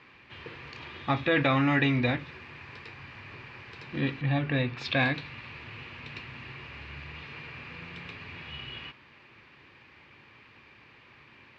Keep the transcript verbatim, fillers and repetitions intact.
After downloading that, you have to extract.